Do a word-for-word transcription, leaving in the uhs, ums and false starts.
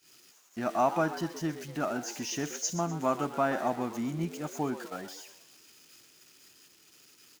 Er arbeitete wieder als Geschäftsmann, war dabei aber wenig erfolgreich.